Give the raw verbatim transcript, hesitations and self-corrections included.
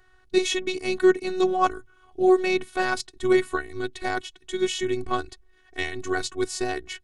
They should be anchored in the water, or made fast to a frame attached to the shooting punt, and dressed with sedge.